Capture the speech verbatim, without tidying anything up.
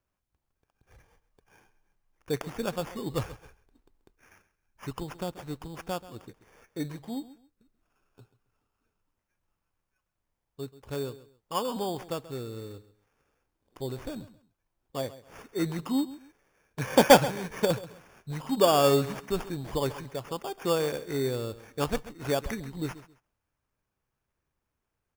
T'as kiffé la façon ou pas? Je constate, je constate, ok. Et du coup... Ok, très bien. Ah non, moi on state euh, pour le fun. Ouais. Et du coup... du coup, bah, juste toi c'était une soirée super sympa, tu vois. Et, euh, et en fait, j'ai appris que du coup...